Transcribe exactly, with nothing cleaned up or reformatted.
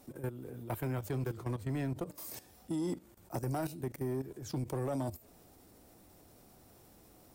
el, la generación del conocimiento, y además de que es un programa